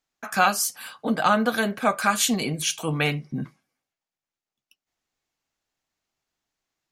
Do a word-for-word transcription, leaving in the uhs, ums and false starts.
Maracas und anderen Percussion-Instrumenten.